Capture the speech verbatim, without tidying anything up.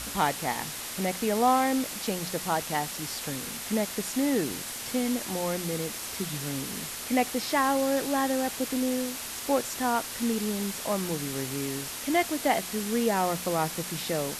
podcast. Connect the alarm, change the podcast you stream. Connect the snooze, ten more minutes to dream. Connect the shower, lather up with the news, sports talk, comedians, or movie reviews. Connect with that three-hour philosophy show